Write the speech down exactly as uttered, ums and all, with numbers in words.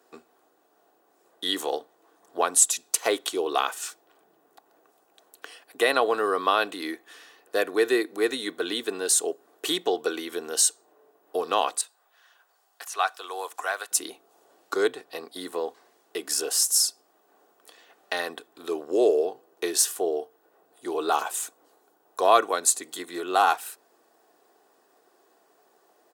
evil wants to take your life. Again, I want to remind you that whether whether you believe in this or people believe in this or not, it's like the law of gravity. Good and evil exists. And the war is for your life. God wants to give you life